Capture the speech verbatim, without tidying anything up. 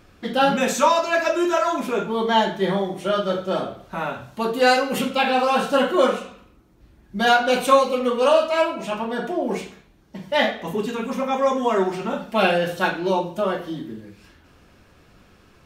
Mitä? Me saadaan eikä myytä ruuset. Mä mänti huuksat täällä. Po tiedä ruuset takavalaistar kurs. Me me saadaan nu vrata ruusa på med pusk. Po futi tär kurs mä kavraa mua ruusena. Pa sa glom tää kiipille.